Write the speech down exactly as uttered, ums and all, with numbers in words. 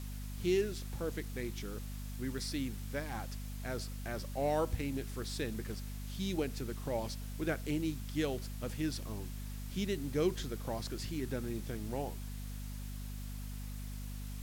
his perfect nature, we receive that as, as our payment for sin, because he went to the cross without any guilt of his own. He didn't go to the cross because he had done anything wrong.